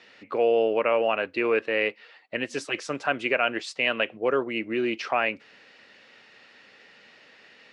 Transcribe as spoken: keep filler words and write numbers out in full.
goal? What do I want to do with it? And it's just like, sometimes you got to understand, like, what are we really trying